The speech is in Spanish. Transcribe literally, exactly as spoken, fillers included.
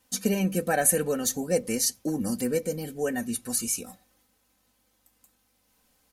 creen que para hacer buenos juguetes uno debe tener buena disposición.